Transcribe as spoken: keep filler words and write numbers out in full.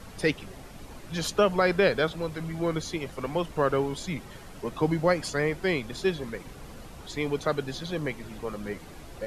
take it. Just stuff like that. That's one thing we want to see. And for the most part, we'll see. With Kobe White, same thing. Decision making. Seeing what type of decision making he's going to make.